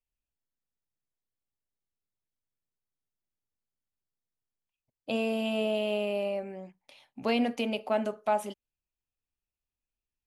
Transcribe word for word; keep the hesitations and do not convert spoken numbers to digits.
Em, bueno, tiene cuando pase